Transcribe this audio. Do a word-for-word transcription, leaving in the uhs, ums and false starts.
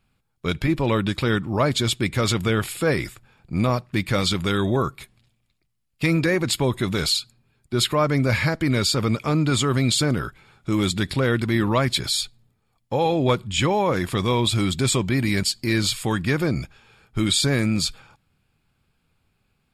But people are declared righteous because of their faith, not because of their work. King David spoke of this, describing the happiness of an undeserving sinner who is declared to be righteous. Oh, what joy for those whose disobedience is forgiven, whose sins